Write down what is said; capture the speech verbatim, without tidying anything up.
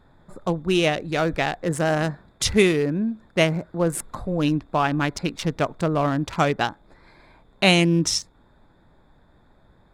aware yoga is a term that was coined by my teacher, Doctor Lauren Tober. And